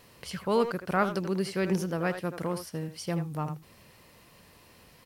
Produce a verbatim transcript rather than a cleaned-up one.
психолог, и правда буду сегодня задавать вопросы всем вам.